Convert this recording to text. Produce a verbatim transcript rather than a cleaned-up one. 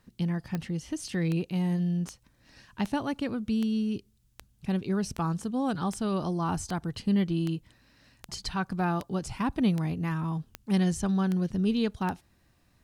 in our country's history. And I felt like it would be kind of irresponsible and also a lost opportunity to talk about what's happening right now. And as someone with a media platform,